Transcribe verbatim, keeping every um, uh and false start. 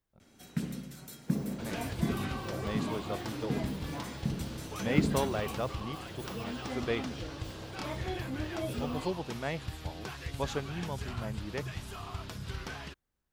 Nee, meestal is dat niet de oplossing. Meestal leidt dat niet tot een verbetering. Want bijvoorbeeld in mijn geval was er niemand in mijn direct